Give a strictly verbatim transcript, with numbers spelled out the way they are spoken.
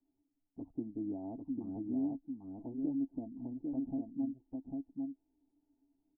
Das den bejahrten Magier, Magier mit seinem Mann, hat man, hat man